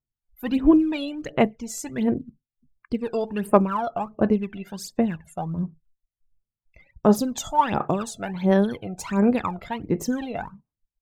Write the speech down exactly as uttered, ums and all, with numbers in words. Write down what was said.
Fordi hun mente, at det simpelthen det vil åbne for meget op, og det vil blive for svært for mig. Og så tror jeg også, man havde en tanke omkring det tidligere.